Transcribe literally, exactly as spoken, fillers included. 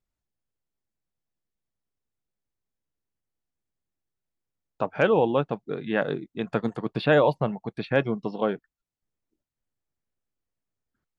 طب حلو والله. طب يعني انت كنت كنت شقي اصلا، ما كنتش هادي وانت صغير؟